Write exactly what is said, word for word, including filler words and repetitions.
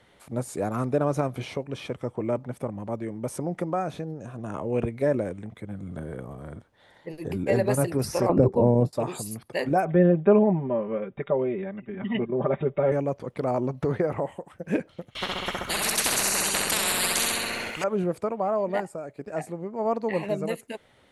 ناس يعني عندنا مثلا في الشغل الشركة كلها بنفطر مع بعض يوم، بس ممكن بقى عشان احنا او الرجالة اللي يمكن ال- ال- الرجاله بس اللي البنات بيفطروا والستات عندكم، اه بتفطروا صح بنفطر، الستات؟ لا بنديلهم تيك اواي يعني، بياخدوا اللي هو الاكل بتاعي، يلا توكل على الله انتوا يروحوا. لا مش بيفطروا معانا والله، لا، ساعة كتير اصل بيبقى برضه احنا ملتزمات. بنفطر.